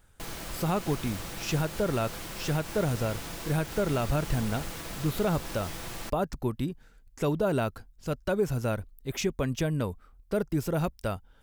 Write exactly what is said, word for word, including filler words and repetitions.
सहा कोटी शहात्तर लाख शहात्तर हजार त्र्याहत्तर लाभार्थ्यांना दुसरा हप्ता पाच कोटी चौदा लाख सत्तावीस हजार एकशे पंच्याण्णव तर तिसरा हप्ता